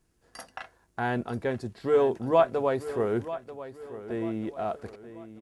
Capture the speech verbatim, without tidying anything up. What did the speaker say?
and I'm going to drill right the way through the, uh, the